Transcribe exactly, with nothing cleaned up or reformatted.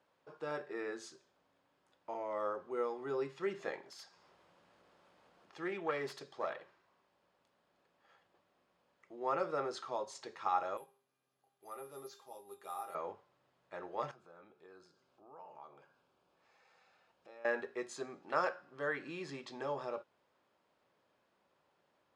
What that is are, well, really three things. Three ways to play. One of them is called staccato, one of them is called legato, and one of them is wrong. And it's not very easy to know how to